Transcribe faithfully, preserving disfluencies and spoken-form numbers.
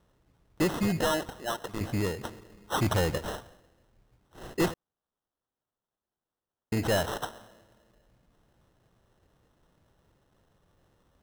If you don't want to be healed, he told us. If you death,